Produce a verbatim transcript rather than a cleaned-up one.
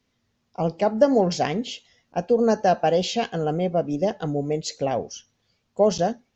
Al cap de molts anys, ha tornat a aparèixer en la meva vida en moments claus, cosa